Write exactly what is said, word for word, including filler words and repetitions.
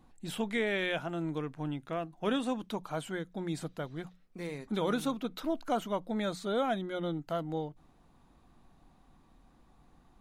이 소개하는 걸 보니까 어려서부터 가수의 꿈이 있었다고요? 네. 근데 어려서부터 트롯 가수가 꿈이었어요? 아니면은 다 뭐